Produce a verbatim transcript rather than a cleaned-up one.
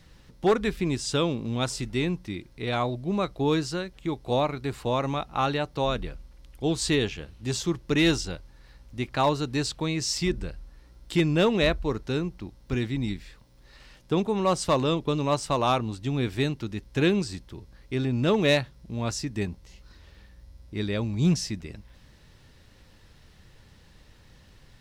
Por definição, um acidente é alguma coisa que ocorre de forma aleatória, ou seja, de surpresa, de causa desconhecida, que não é, portanto, prevenível. Então, como nós falamos, quando nós falarmos de um evento de trânsito, ele não é um acidente, ele é um incidente.